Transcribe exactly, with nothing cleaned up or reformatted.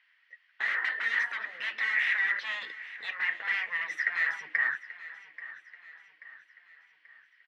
A class of guitar shorty in my playlist clásica.